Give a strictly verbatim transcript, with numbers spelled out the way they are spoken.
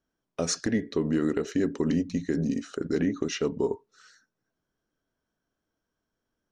Ha scritto biografie politiche di Federico Chabod.